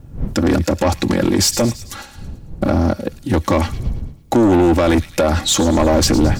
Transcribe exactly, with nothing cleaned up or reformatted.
tapahtumien listan, ää, joka kuuluu välittää suomalaisille